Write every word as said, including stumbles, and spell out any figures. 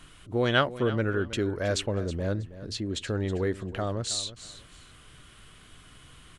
Going out for a minute or two, asked one of the men, as he was turning away from Thomas.